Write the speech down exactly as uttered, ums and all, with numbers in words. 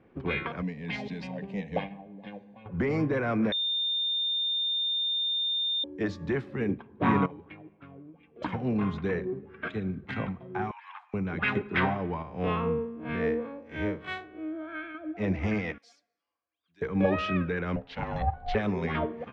great. I mean, it's just, I can't help it. Being that I'm that, it's different, you know, tones that can come out when I kick the wah-wah on that helps enhance the emotion that I'm ch- channeling